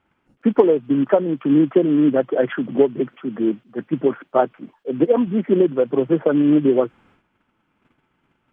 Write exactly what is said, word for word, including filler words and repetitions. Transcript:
People have been coming to me telling me that I should go back to the, the People's Party. The M D C led by Professor Mngube was